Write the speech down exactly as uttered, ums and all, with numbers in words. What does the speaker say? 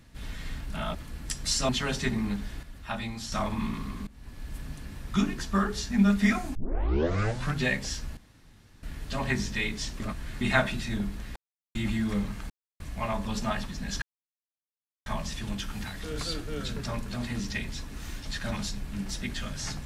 Uh, so I'm interested in having some good experts in the field, projects. Don't hesitate. Be happy to give you uh, one of those nice business cards if you want to contact us. Don't, don't hesitate to come and speak to us.